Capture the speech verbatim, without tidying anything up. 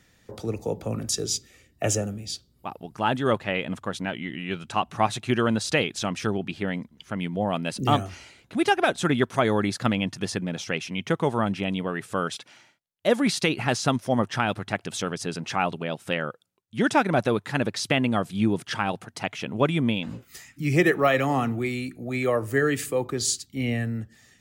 political opponents as, as enemies. Wow. Well, glad you're okay. And of course, now you're the top prosecutor in the state, so I'm sure we'll be hearing from you more on this. Yeah. Um, can we talk about sort of your priorities coming into this administration? You took over on January first. Every state has some form of child protective services and child welfare. You're talking about, though, kind of expanding our view of child protection. What do you mean? You hit it right on. We we are very focused in